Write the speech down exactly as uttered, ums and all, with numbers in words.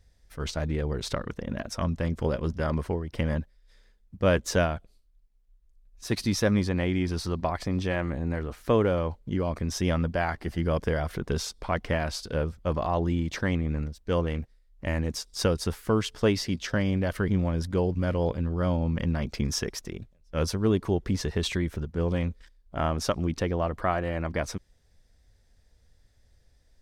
first idea where to start with any of that. So I'm thankful that was done before we came in. But uh, sixties, seventies, and eighties, this is a boxing gym, and there's a photo you all can see on the back if you go up there after this podcast of, of Ali training in this building. And it's so it's the first place he trained after he won his gold medal in Rome in nineteen sixty. So it's a really cool piece of history for the building. Um, it's something we take a lot of pride in. I've got some